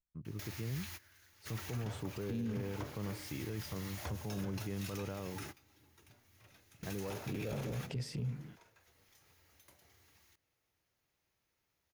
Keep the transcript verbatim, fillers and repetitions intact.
públicos que tienen son como súper mm. conocidos y son, son como muy bien valorados. Al igual que... La verdad es que sí.